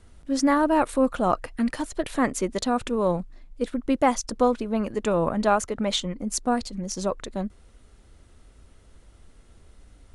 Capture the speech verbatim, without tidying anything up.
It was now about four o'clock, and Cuthbert fancied that after all it would be best to boldly ring at the door and ask admission in spite of Missus Octagon.